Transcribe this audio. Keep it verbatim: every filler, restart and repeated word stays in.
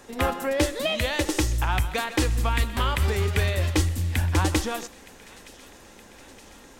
Yes, I've got to find my baby. I just